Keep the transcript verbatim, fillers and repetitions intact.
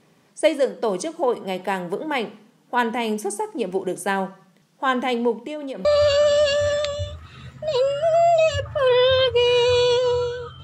xây dựng tổ chức hội ngày càng vững mạnh, hoàn thành xuất sắc nhiệm vụ được giao, hoàn thành mục tiêu nhiệm vụ.